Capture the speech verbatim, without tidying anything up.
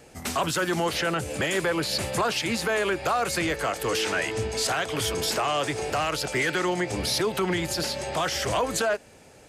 Apzaļumošana, mēbeles, plaša izvēle dārza iekārtošanai. Sēklas un stādi, dārza piederumi un siltumnīcas pašu audzēt.